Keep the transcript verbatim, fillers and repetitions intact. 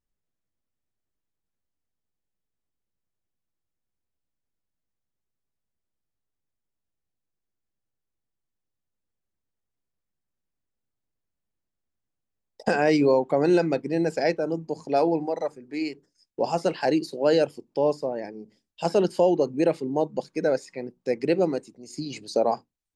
ايوه، وكمان لما جرينا ساعتها نطبخ لاول مره في البيت، وحصل حريق صغير في الطاسه يعني، حصلت فوضى كبيره في المطبخ كده، بس كانت تجربه ما تتنسيش بصراحه.